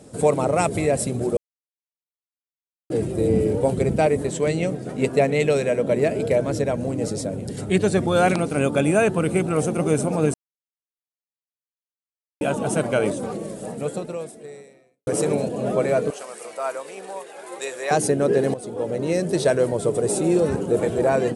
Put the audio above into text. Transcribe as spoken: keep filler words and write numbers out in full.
De forma rápida, sin burocracia, este, concretar este sueño y este anhelo de la localidad y que además era muy necesario. ¿Esto se puede dar en otras localidades? Por ejemplo, nosotros que somos de... acerca de eso. Nosotros, eh, recién un, un colega tuyo me preguntaba lo mismo, desde hace no tenemos inconvenientes, ya lo hemos ofrecido, dependerá de